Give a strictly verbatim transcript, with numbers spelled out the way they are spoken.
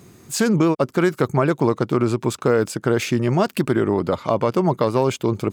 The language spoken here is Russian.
Цин был открыт как молекула, которая запускает сокращение матки при родах, а потом оказалось, что он